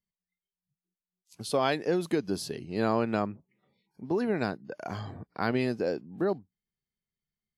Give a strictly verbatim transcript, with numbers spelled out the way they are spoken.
So I, it was good to see, you know, and um, believe it or not, I mean, the real